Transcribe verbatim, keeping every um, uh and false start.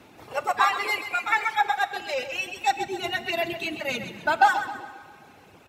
Na paano, paano ka makabili? Eh, hindi ka binigyan ng pera ni Kindred. Baba!